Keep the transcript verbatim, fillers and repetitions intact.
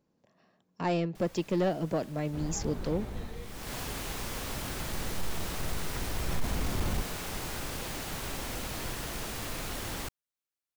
I am particular about my Mee Soto.